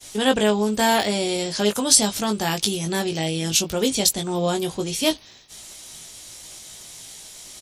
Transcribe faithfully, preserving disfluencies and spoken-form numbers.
Primera pregunta, eh, Javier, ¿cómo se afronta aquí en Ávila y en su provincia este nuevo año judicial?